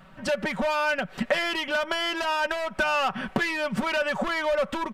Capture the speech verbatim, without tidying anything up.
Pijuán, Eric Lamela anota, piden fuera de juego los turcos.